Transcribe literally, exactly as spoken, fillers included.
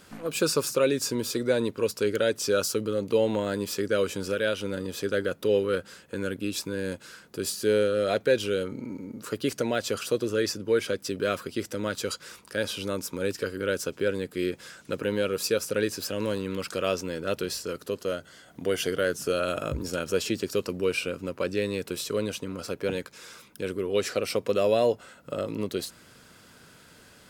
Вообще с австралийцами всегда не просто играть, особенно дома, они всегда очень заряжены, они всегда готовы, энергичные. То есть, опять же, в каких-то матчах что-то зависит больше от тебя, в каких-то матчах, конечно же, надо смотреть, как играет соперник. И, например, все австралийцы все равно они немножко разные, да, то есть кто-то больше играет, не знаю, в защите, кто-то больше в нападении. То есть сегодняшний мой соперник, я же говорю, очень хорошо подавал, ну, то есть